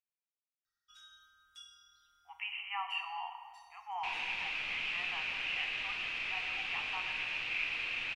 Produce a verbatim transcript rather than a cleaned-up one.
我必须要说，如果你是学了选说自己在演讲上的兴趣，